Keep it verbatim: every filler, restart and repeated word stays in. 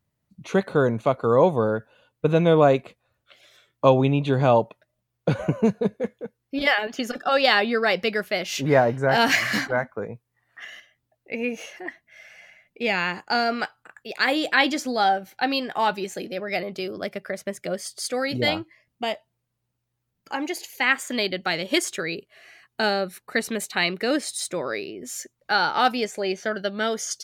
trick her and fuck her over, but then they're like, oh, we need your help. Yeah, and she's like, oh yeah, you're right, bigger fish. Yeah, exactly. Uh, exactly. Yeah. Um, I I just love, I mean, obviously they were going to do like a Christmas ghost story yeah. thing, but I'm just fascinated by the history of Christmas time ghost stories. Uh, obviously, sort of the most